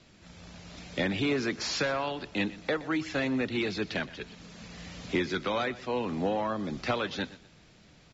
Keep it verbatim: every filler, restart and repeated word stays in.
And he has excelled in everything that he has attempted. He is a delightful and warm, intelligent